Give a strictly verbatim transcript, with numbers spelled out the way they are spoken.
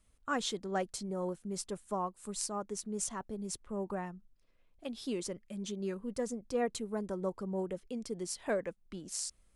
I should like to know if Mister Fogg foresaw this mishap in his program. And here's an engineer who doesn't dare to run the locomotive into this herd of beasts.